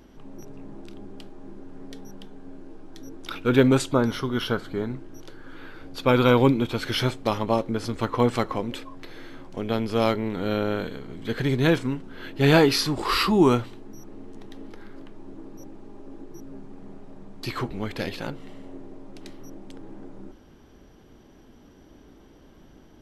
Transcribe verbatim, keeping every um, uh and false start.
Leute, ihr müsst mal ins Schuhgeschäft gehen. Zwei, drei Runden durch das Geschäft machen, warten, bis ein Verkäufer kommt. Und dann sagen, äh, ja, kann ich Ihnen helfen? Ja, ja, ich suche Schuhe. Die gucken euch da echt an.